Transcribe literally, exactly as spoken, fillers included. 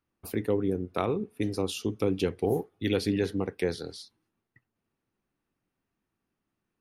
Àfrica Oriental fins al sud del Japó i les Illes Marqueses.